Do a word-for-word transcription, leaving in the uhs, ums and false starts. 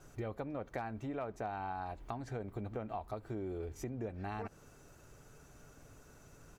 เดี๋ยวกำหนดการที่เราจะต้องเชิญคุณนพดลออกก็คือสิ้นเดือนหน้า